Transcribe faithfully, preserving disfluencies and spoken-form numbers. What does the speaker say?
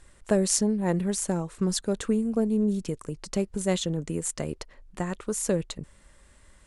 Thurston and herself must go to England immediately to take possession of the estate, that was certain.